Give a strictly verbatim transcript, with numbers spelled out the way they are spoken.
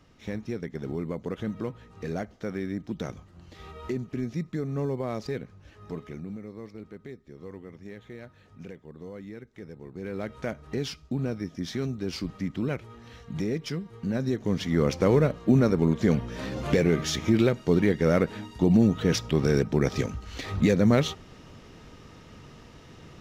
de que devuelva, por ejemplo, el acta de diputado. En principio no lo va a hacer, porque el número dos del P P, Teodoro García Egea, recordó ayer que devolver el acta es una decisión de su titular. De hecho, nadie consiguió hasta ahora una devolución, pero exigirla podría quedar como un gesto de depuración. Y además,